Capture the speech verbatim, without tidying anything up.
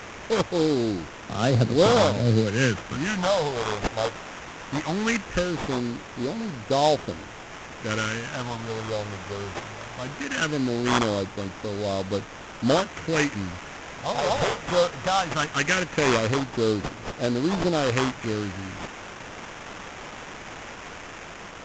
Oh, I have a well, know who it is. You know who it is, Mike. The only person, the only dolphin that I ever really owned a jersey. I did have a Merino, I think, for a while, but Mark Clayton. Oh, I hate, guys, I, I got to tell you, I hate jerseys. And the reason I hate jerseys